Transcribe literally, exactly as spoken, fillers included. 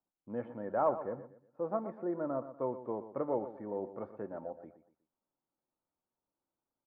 V dnešnej dávke sa zamyslíme nad touto prvou silou prsteňa moty.